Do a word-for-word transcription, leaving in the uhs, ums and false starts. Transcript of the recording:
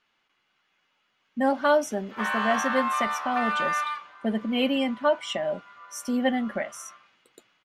Milhausen is the resident sexologist for the Canadian talk show Steven and Chris.